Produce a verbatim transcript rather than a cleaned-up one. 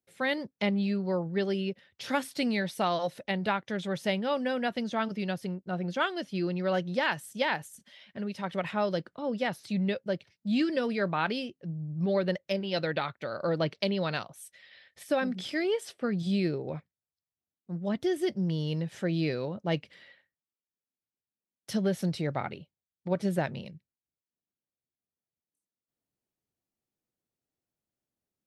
different and you were really trusting yourself and doctors were saying, oh, no, nothing's wrong with you. Nothing, nothing's wrong with you. And you were like, yes, yes. And we talked about how like, oh, yes, you know, like, you know your body more than any other doctor or like anyone else. So I'm mm-hmm. curious for you, what does it mean for you, like, to listen to your body? What does that mean?